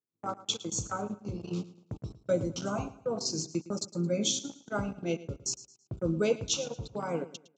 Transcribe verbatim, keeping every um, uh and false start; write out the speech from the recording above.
capture is currently limited by the drying process because conventional drying methods, from wet gel to aerogel,